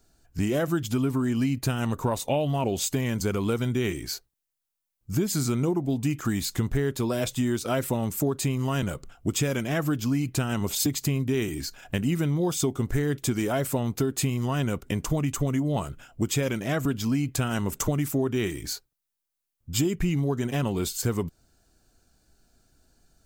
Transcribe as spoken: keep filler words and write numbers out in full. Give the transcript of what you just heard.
The average delivery lead time across all models stands at eleven days. This is a notable decrease compared to last year's iPhone fourteen lineup, which had an average lead time of sixteen days, and even more so compared to the iPhone thirteen lineup in twenty twenty-one, which had an average lead time of twenty-four days. J P Morgan analysts have a